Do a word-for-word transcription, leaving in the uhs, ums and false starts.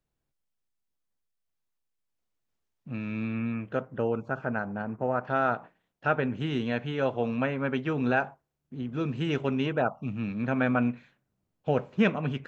อืมก็โดนซะขนาดนั้นเพราะว่าถ้าถ้าเป็นพี่ไงพี่ก็คงไม่ไม่ไปยุ่งแล้วอีรุ่นพี่คนนี้แบบอือหือทำไมมันโหดเหี้ยมอำมหิต